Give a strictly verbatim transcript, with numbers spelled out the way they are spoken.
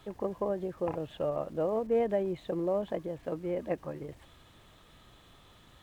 В колхозі хорошо. До обіду їсть, що ложать, а з обіду колись.